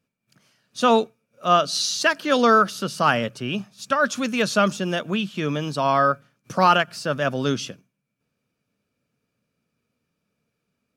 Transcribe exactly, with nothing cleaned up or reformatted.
So, uh, secular society starts with the assumption that we humans are products of evolution.